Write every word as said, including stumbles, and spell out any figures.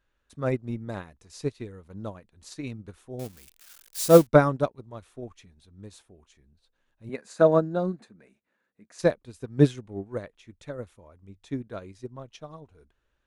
It's made me mad to sit here of a night and see him before me, so bound up with my fortunes and misfortunes, and yet so unknown to me, except as the miserable wretch who terrified me two days in my childhood.